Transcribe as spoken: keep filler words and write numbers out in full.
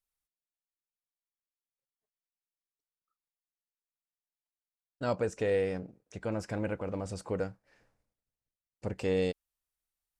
No, pues que, que conozcan mi recuerdo más oscuro, porque